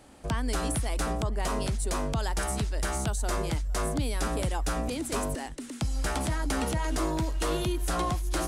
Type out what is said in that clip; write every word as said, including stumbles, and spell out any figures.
Pany Lisek w ogarnięciu, Polak chciwy, szoszo mnie. Zmieniam kiero, więcej chcę. Cagu, cagu i co?